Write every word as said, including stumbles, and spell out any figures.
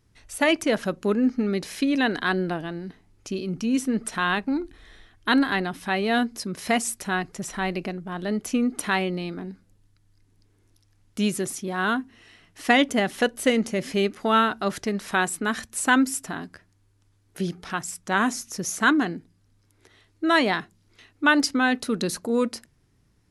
Seid ihr verbunden mit vielen anderen, die in diesen Tagen an einer Feier zum Festtag des heiligen Valentin teilnehmen. Dieses Jahr fällt der vierzehnte Februar auf den Fasnachtssamstag. Wie passt das zusammen? Naja, manchmal tut es gut,